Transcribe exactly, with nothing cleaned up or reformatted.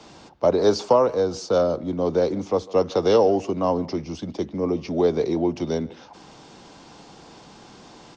But as far as, uh, you know, their infrastructure, they are also now introducing technology where they're able to then